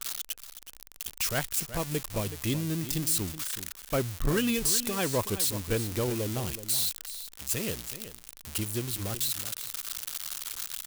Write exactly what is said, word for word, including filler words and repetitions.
Attract the public by din and tinsel, by brilliant skyrockets and Bengola lights. Then, give them as much as